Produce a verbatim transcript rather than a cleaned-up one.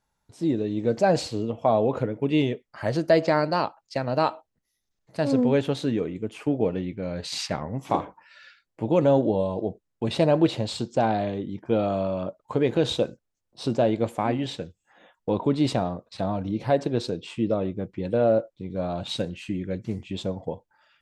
自己的一个暂时的话，我可能估计还是待加拿大，加拿大，暂时不嗯会说是有一个出国的一个想法。不过呢，我我我现在目前是在一个魁北克省，是在一个法语省。我估计想想要离开这个省，去到一个别的这个省去一个定居生活。